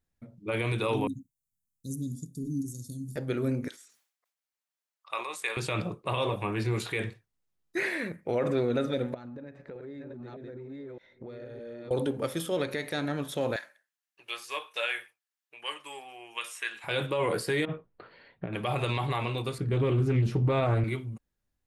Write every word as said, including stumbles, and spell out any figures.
ده جامد قوي. لازم لازم نحط وينجز عشان بحب الوينجز. خلاص يا باشا هنحطها لك مفيش مشكله. وبرضه لازم يبقى عندنا تيك اواي ودليفري، وبرضه يبقى في صالة كده كده نعمل صالة. بالظبط ايوه. وبرضه بس الحاجات بقى الرئيسيه، يعني بعد ما احنا عملنا دراسه الجدوى لازم نشوف بقى هنجيب